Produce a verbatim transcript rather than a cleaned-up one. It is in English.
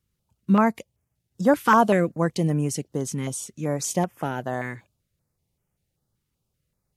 Mark, your father worked in the music business, your stepfather.